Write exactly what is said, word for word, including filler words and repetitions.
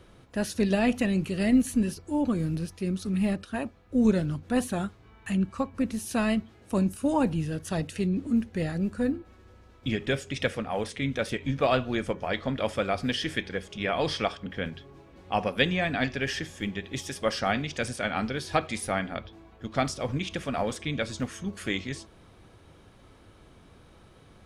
das vielleicht an den Grenzen des Orion-Systems umhertreibt oder noch besser, ein Cockpit-Design von vor dieser Zeit finden und bergen können? Ihr dürft nicht davon ausgehen, dass ihr überall, wo ihr vorbeikommt, auf verlassene Schiffe trefft, die ihr ausschlachten könnt. Aber wenn ihr ein älteres Schiff findet, ist es wahrscheinlich, dass es ein anderes H U D-Design hat. Du kannst auch nicht davon ausgehen, dass es noch flugfähig ist